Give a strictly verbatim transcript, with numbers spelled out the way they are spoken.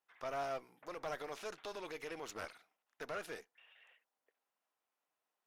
para, bueno, para conocer todo lo que queremos ver. ¿Te parece?